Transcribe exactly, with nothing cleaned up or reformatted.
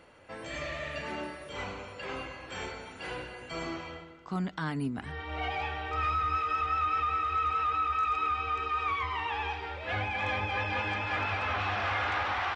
Con anima.